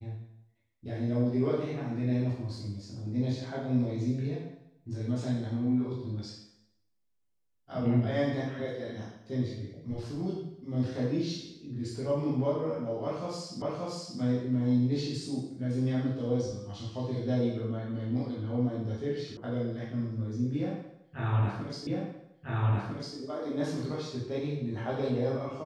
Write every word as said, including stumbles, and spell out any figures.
يعني لو دلوقتي احنا عندنا هنا في مصر مثلا عندنا ش- حاجة مميزين بيها، زي مثلا هنقول القطن مثلا، او امم. ايا كان حاجة تانية تاني شبيه، المفروض ما نخليش الاستيراد من بره لو ارخص ما, ما يمليش السوق، لازم يعمل توازن عشان خاطر ده يبقى ما, ما يمو اللي هو ما يندثرش الحاجة اللي احنا مميزين بيها، اه، وفي نفس وفي نفس الوقت الناس ما تروحش تتجه للحاجة اللي هي الأرخص.